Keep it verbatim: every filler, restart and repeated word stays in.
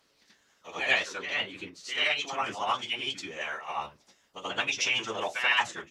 Okay, so again, you can stay on each one as long as you need to there. Um, but let me change a little faster